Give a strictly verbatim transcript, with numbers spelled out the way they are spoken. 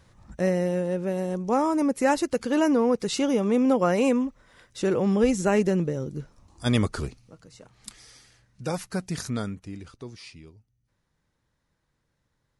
ובואו אני מציעה שתקריא לנו את השיר ימים נוראים של עומרי זיידנברג. אני מקריא. בבקשה. דווקא תכננתי לכתוב שיר